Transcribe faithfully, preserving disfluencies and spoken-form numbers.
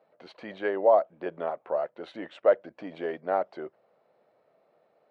Does T J Watt did not practice. You expected T J not to.